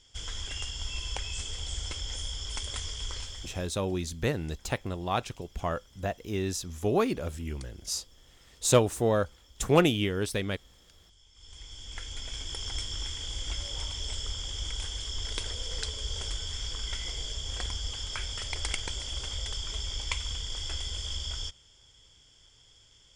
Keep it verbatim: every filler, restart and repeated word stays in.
Has always been the technological part that is void of humans. So for twenty years they might